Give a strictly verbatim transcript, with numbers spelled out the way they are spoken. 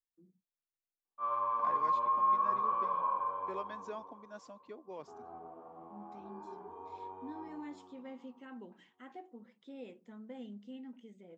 Ah, eu acho que combinaria bem. Pelo menos é uma combinação que eu gosto. Entendi. Não, eu acho que vai ficar bom. Até porque, também, quem não quiser